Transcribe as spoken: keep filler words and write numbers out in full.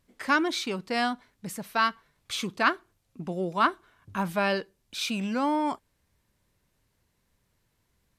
כמה שיותר בשפה פשוטה, ברורה, אבל שהיא לא